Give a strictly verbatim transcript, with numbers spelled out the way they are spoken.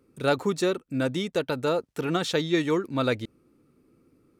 ರಘುಜರ್ ನದೀತಟದ ತೃಣಶಯ್ಯೆಯೊಳ್ ಮಲಗಿ